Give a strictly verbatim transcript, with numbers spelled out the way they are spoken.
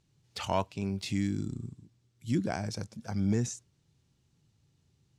talking to you guys. I, I missed